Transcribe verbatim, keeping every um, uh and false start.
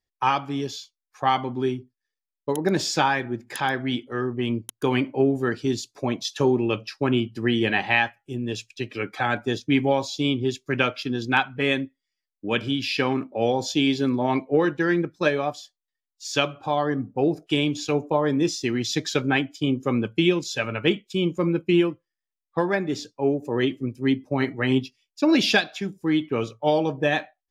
obvious, probably, but we're going to side with Kyrie Irving going over his points total of twenty-three and a half in this particular contest. We've all seen his production has not been what he's shown all season long or during the playoffs. Subpar in both games so far in this series, six of nineteen from the field, seven of eighteen from the field. Horrendous zero for eight from three-point range. He's only shot two free throws. All of that